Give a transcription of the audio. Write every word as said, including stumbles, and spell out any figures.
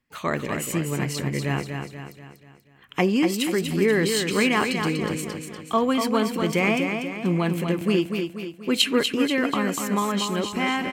car that I see when I started out. I used for years straight out to-do lists, always one for the day and one for the week, which were either on a smallish notepad